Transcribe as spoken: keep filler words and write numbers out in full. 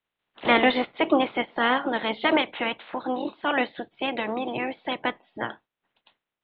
La logistique nécessaire n'aurait jamais pu être fournie sans le soutien d'un milieu sympathisant.